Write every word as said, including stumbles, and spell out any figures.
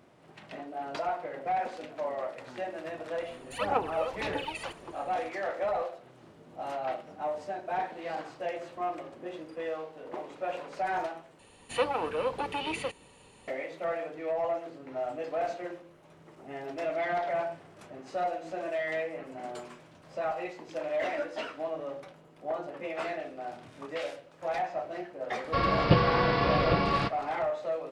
And uh, Doctor Patterson for extending the invitation to come. I was here about a year ago. Uh, I was sent back to the United States from the mission field to, on a special assignment. Seguro utiliza. Starting with New Orleans and uh, Midwestern, and Mid-America, and Southern Seminary, and uh, Southeastern Seminary. And this is one of the ones that came in, and uh, we did a class, I think, uh, about an hour or so with